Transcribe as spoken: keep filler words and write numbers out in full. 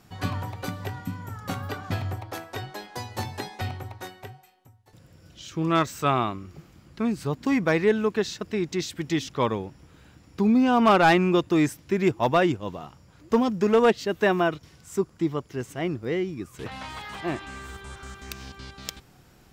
সোনার চান, তুমি যতই বাইরের লোকের সাথে ইটিস পিটিস করো, তুমি আমার আইনগত স্ত্রী হবাই হবা। তোমার দুলাভাইয়ের সাথে আমার চুক্তিপত্রে সাইন হয়েই গেছে। হ্যাঁ,